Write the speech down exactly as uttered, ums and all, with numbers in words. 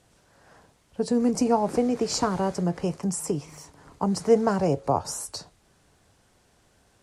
Rydw i'n mynd i ofyn iddi siarad am y peth yn syth, ond ddim ar e-bost.